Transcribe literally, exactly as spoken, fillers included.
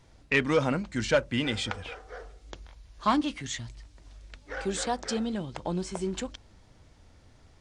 Ebru Hanım Kürşat Bey'in eşidir. Hangi Kürşat? Kürşat Cemiloğlu. Onu sizin çok...